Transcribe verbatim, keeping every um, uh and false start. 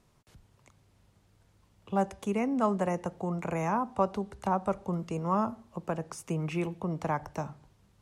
L'adquirent del dret a conrear pot optar per continuar o per extingir el contracte.